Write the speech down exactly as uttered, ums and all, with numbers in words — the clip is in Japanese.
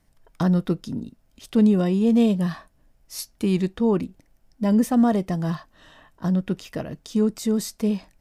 あの時に人には言えねえが、知っている通り慰まれたが、あの時から気落ちをして